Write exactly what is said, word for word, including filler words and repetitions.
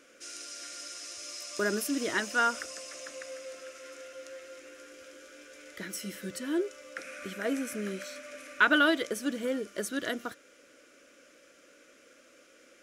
Oder müssen wir die einfach ganz viel füttern? Ich weiß es nicht. Aber Leute, es wird hell. Es wird einfach